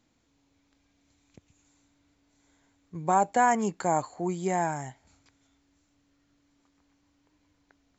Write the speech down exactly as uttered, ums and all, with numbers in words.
ботаника хуя